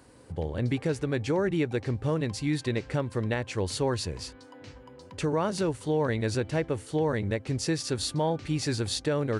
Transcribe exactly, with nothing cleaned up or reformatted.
and because the majority of the components used in it come from natural sources. Terrazzo flooring is a type of flooring that consists of small pieces of stone or